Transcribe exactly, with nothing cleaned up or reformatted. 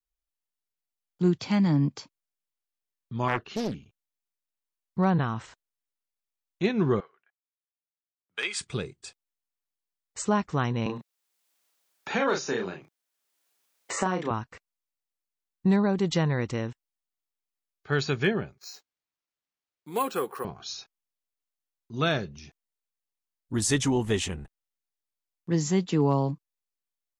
lieutenant, marquee, runoff, inroad, baseplate, slacklining, parasailing, sidewalk, neurodegenerative, perseverance, motocross, ledge, residual vision, residual,